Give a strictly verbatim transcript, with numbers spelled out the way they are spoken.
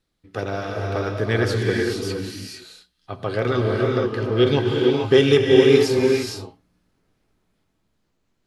para, para tener esos beneficios. A pagarle al gobierno, para que el gobierno vele por eso.